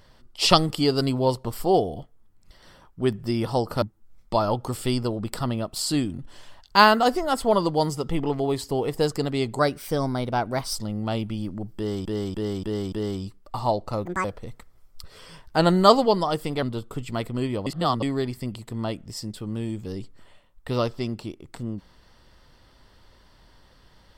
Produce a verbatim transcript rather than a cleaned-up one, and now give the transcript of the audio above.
chunkier than he was before with the Hulk biography that will be coming up soon. And I think that's one of the ones that people have always thought, if there's going to be a great film made about wrestling, maybe it would be, be, be, be, be a Hulk Hogan biopic. And another one that I think, could you make a movie of? I do really think you can make this into a movie, because I think it can...